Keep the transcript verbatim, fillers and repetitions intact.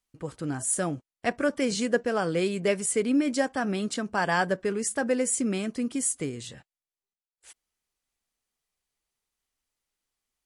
importunação, é protegida pela lei e deve ser imediatamente amparada pelo estabelecimento em que esteja.